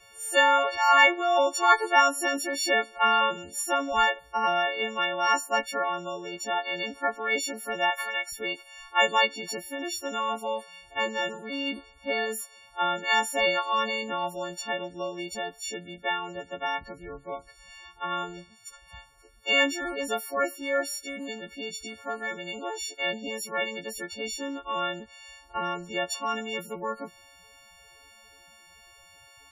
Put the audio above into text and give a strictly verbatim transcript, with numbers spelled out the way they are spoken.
So I will talk about censorship um, somewhat uh, in my last lecture on Lolita, and in preparation for that for next week, I'd like you to finish the novel and then read his um, essay on a novel entitled Lolita. It should be bound at the back of your book. Um, Andrew is a fourth-year student in the PhD program in English, and he is writing a dissertation on um, the autonomy of the work of